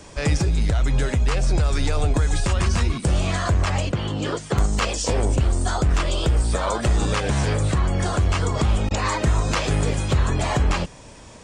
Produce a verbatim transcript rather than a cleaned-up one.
I be dirty dancing, now the yelling gravy Swayze. Damn, baby, you so vicious, oh. You so clean, so delicious. How come you ain't got no business? Count that